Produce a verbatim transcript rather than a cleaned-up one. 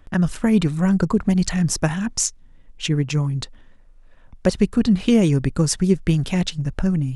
"I'm afraid you've rung a good many times, perhaps," she rejoined. "But we couldn't hear you because we've been catching the pony."